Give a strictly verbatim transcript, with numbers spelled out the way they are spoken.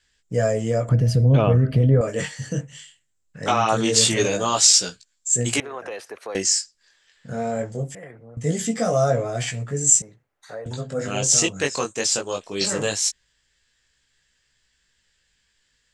E aí acontece alguma Ah, coisa que ele olha. Aí ele ah, poderia mentira. falar. Nossa. E o que que Você... acontece depois? Ah, boa pergunta. Ele fica lá, eu acho, uma coisa assim. Aí ele não pode Ah, voltar sempre mais. acontece alguma coisa, né?